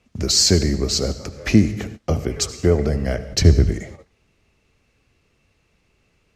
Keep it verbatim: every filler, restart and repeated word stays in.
The city was at the peak of its building activity.